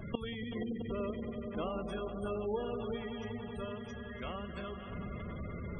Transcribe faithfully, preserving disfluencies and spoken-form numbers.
Lisa, God help Noah, Lisa, God help